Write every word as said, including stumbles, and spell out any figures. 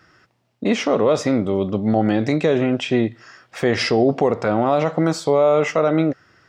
E chorou, assim, do, do momento em que a gente fechou o portão, ela já começou a choramingar.